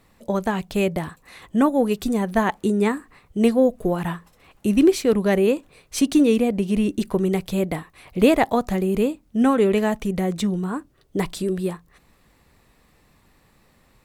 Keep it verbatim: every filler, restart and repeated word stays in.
o thaa kenda, no gũgĩkinya thaa inya nĩ gũkwara. Ithimi cia ũrugarĩ cikinyĩire digiri ikũmi na kenda. Rĩera o ta rĩrĩ no rĩo rĩgatinda Juma na Kiumia.